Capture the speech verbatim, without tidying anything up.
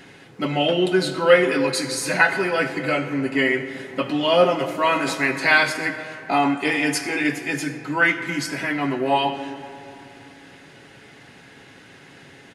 The mold is great. It looks exactly like the gun from the game. The blood on the front is fantastic. Um, it, it's good. It's, it's a great piece to hang on the wall.